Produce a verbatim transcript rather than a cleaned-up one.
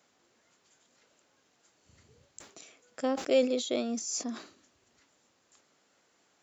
как элли женится